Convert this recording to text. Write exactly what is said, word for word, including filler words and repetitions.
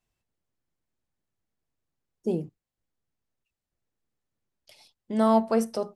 Sí. No, pues total.